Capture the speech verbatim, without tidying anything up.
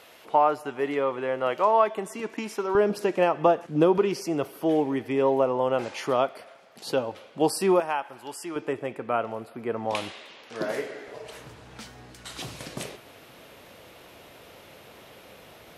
pause the video over there and they're like, oh, I can see a piece of the rim sticking out, but nobody's seen the full reveal, let alone on the truck. So we'll see what happens. We'll see what they think about them once we get them on. Right?